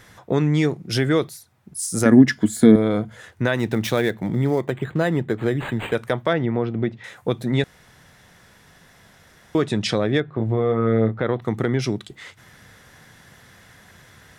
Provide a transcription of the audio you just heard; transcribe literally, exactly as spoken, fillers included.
Он не живет за ручку с нанятым человеком. У него таких нанятых, в зависимости от компании, может быть от нескольких сотен человек в коротком промежутке.